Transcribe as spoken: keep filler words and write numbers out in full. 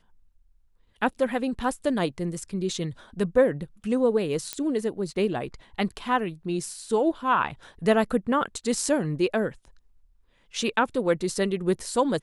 After having passed the night in this condition, the bird flew away as soon as it was daylight, and carried me so high that I could not discern the earth. She afterward descended with so much